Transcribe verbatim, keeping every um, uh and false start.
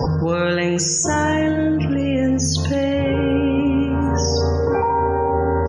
whirling silently in space.